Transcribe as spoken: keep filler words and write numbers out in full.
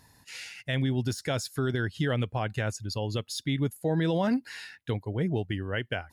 And we will discuss further here on the podcast. It is always up to speed with Formula One. Don't go away. We'll be right back.